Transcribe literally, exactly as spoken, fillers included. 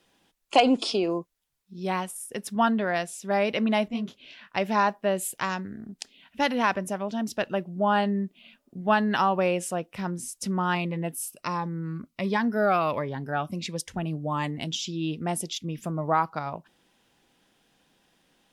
Thank you. Yes, it's wondrous, right? I mean, I think I've had this, um, I've had it happen several times, but like one, one always like comes to mind, and it's um, a young girl or a young girl, I think she was twenty-one, and she messaged me from Morocco.